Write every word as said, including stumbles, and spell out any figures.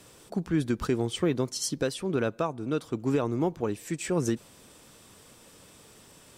beaucoup plus de prévention et d'anticipation de la part de notre gouvernement pour les futures épidémies.